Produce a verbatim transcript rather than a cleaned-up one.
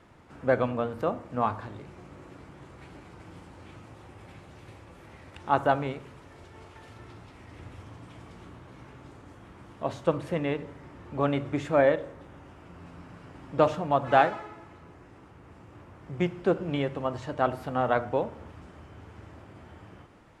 বেগমগঞ্জ নোয়াখালী। আজ আমি অষ্টম শ্রেণীর গণিত বিষয়ের দশম অধ্যায় বৃত্ত নিয়ে তোমাদের সাথে আলোচনা রাখব।